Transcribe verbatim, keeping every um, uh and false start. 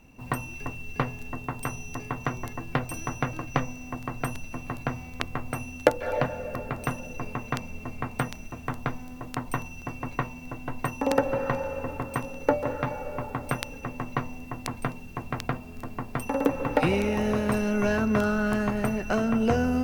Here am I alone.